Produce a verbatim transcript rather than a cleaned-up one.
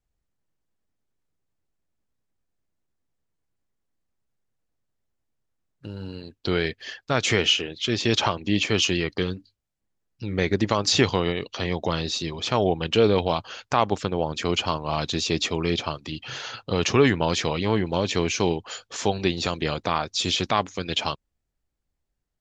嗯，对，那确实，这些场地确实也跟嗯每个地方气候有很有关系。像我们这的话，大部分的网球场啊，这些球类场地，呃，除了羽毛球，因为羽毛球受风的影响比较大，其实大部分的场